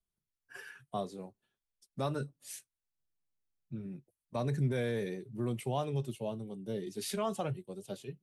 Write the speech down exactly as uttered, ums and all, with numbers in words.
맞아. 나는, 음, 나는 근데, 물론 좋아하는 것도 좋아하는 건데, 이제 싫어하는 사람이 있거든, 사실.